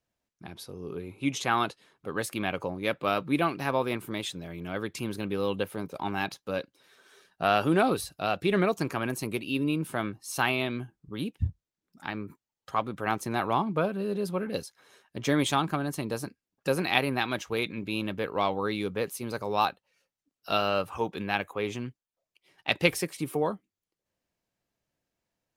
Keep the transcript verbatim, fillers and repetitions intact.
Absolutely. Huge talent, but risky medical. Yep. Uh, we don't have all the information there. You know, every team's going to be a little different on that, but uh, who knows? Uh, Peter Middleton coming in saying good evening from Siam Reap. I'm probably pronouncing that wrong, but it is what it is. Uh, Jeremy Sean coming in saying doesn't doesn't adding that much weight and being a bit raw worry you a bit? Seems like a lot of hope in that equation. At pick sixty-four,